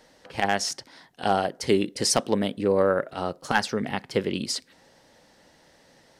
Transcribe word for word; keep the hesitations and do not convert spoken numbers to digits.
Cast uh, to, to supplement your uh, classroom activities.